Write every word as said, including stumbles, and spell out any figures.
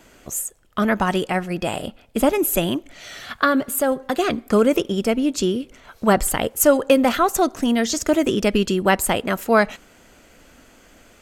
on our body every day. Is that insane? Um, so again, go to the E W G website. So in the household cleaners, just go to the E W G website. Now for